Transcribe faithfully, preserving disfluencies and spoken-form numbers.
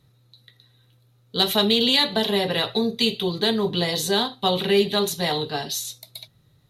La família va rebre un títol de noblesa pel rei dels belgues.